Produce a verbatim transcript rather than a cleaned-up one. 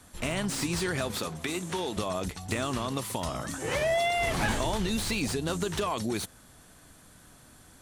And Caesar helps a big bulldog down on the farm. An all-new season of The Dog Whisperer.